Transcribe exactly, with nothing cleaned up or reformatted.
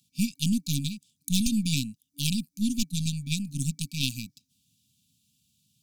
ही अनुकणे Colombian आणि पूर्व Colombian गृहीतके आहेत.